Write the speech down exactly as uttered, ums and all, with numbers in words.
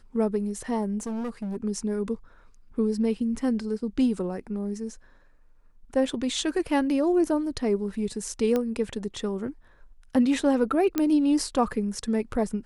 rubbing his hands and looking at Miss Noble, who was making tender little beaver-like noises. "There shall be sugar candy always on the table for you to steal and give to the children, and you shall have a great many new stockings to make presents